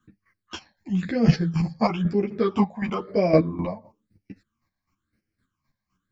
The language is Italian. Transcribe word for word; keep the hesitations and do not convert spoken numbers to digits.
Il cane ha riportato qui la palla.